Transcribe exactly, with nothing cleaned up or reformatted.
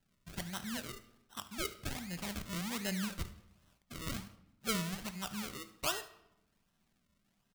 bằng ngoại ngữ, họ biết cho người ta được đến một lần nữa. Đừng bằng ngoại ngữ quá.